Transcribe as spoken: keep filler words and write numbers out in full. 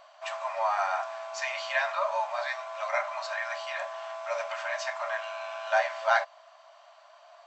mucho como a seguir girando, o más bien lograr como salir de gira, pero de preferencia con el live back.